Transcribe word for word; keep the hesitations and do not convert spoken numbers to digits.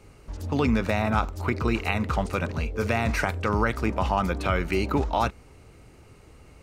Pulling the van up quickly and confidently. The van tracked directly behind the tow vehicle. I